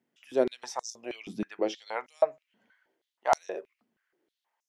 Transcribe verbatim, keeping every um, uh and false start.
düzenlemesi hazırlıyoruz dedi Başkan Erdoğan. Yani